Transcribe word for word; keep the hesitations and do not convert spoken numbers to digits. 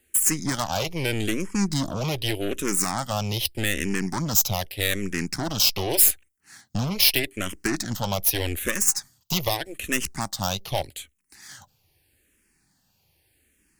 Sie ihre eigenen Linken, die ohne die rote Sarah nicht mehr in den Bundestag kämen, den Todesstoß. Nun steht nach Bild-Informationen fest, die Wagenknecht-Partei kommt.